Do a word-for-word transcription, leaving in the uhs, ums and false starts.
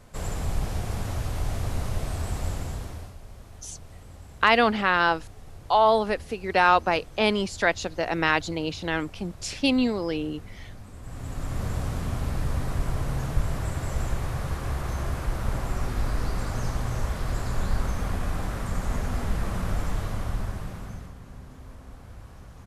I don't have all of it figured out by any stretch of the imagination. I'm continually